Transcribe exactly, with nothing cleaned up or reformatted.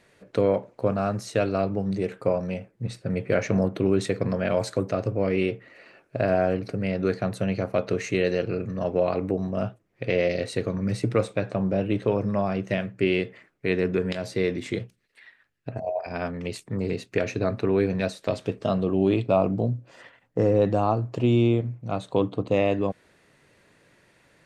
Aspetto con ansia l'album di Irkomi, mi, sta- mi piace molto lui, secondo me. Ho ascoltato poi eh, le ultime due canzoni che ha fatto uscire del nuovo album e secondo me si prospetta un bel ritorno ai tempi, quelli del duemilasedici. Eh, mi, mi dispiace tanto lui, quindi sto aspettando lui l'album. E da altri ascolto Tedua.